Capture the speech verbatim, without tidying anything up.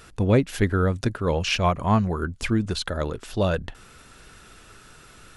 The white figure of the girl shot onward through the scarlet flood.